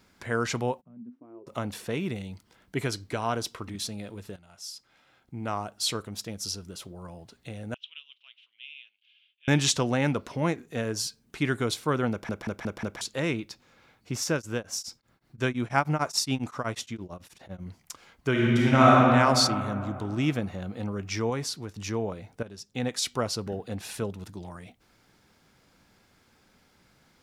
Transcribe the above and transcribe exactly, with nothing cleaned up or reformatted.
perishable, undefiled, unfading, because God is producing it within us, not circumstances of this world. And that's what it looked like for me. And then just to land the point, as Peter goes further in the, the, the, the, the, the eight, he says this: though you have not seen Christ, you loved him. Though you do not now see him, you believe in him and rejoice with joy that is inexpressible and filled with glory.